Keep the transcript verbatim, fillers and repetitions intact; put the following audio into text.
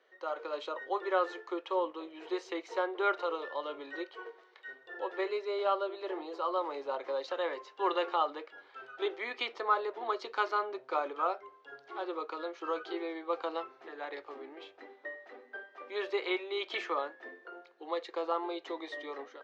arkadaşlar. O birazcık kötü oldu. yüzde seksen dört alabildik. O Belize'yi alabilir miyiz? Alamayız arkadaşlar. Evet, burada kaldık. Ve büyük ihtimalle bu maçı kazandık galiba. Hadi bakalım şu rakibe bir bakalım neler yapabilmiş. yüzde elli iki şu an. Bu maçı kazanmayı çok istiyorum şu an.